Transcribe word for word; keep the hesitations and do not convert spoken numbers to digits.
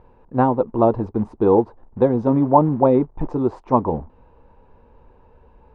Now that blood has been spilled, there is only one way, pitiless struggle.